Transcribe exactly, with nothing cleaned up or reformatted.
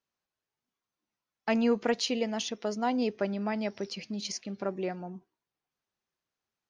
Они упрочили наши познания и понимание по техническим проблемам.